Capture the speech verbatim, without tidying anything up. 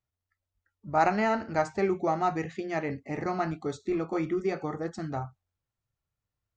Barnean Gazteluko Ama Birjinaren erromaniko estiloko irudia gordetzen da.